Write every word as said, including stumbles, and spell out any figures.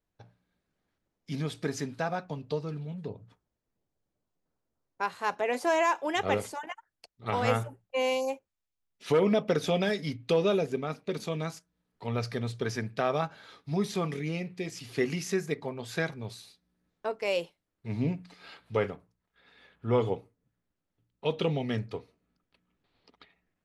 y nos presentaba con todo el mundo. Ajá, pero ¿eso era una A ver, persona o eso ajá. fue? Fue una persona y todas las demás personas con las que nos presentaba, muy sonrientes y felices de conocernos. Ok, Ujú. Bueno, luego, otro momento.